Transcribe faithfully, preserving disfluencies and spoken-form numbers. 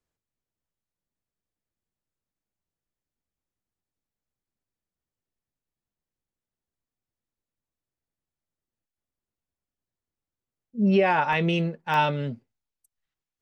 Yeah, I mean, um,